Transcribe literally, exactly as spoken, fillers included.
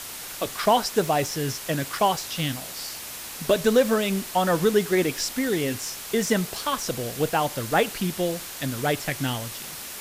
across devices and across channels. But delivering on a really great experience is impossible without the right people and the right technology.